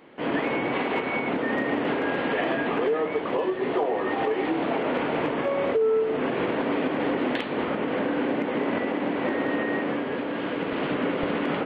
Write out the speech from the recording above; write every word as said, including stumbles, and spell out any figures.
Stand clear of the closing doors, please.